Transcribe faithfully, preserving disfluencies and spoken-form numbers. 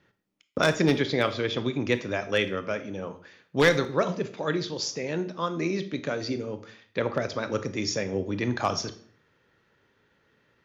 That's an interesting observation. We can get to that later about, you know, where the relative parties will stand on these, because, you know, Democrats might look at these saying, well, we didn't cause this